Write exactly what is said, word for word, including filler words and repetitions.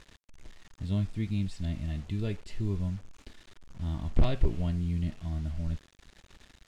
There's only three games tonight, and I do like two of them. Uh, I'll probably put one unit on the Hornets.